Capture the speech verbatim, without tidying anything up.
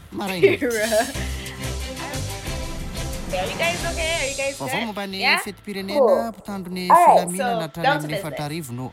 Are you guys okay? Are you guys good? Yeah? Cool. All right, so down to business.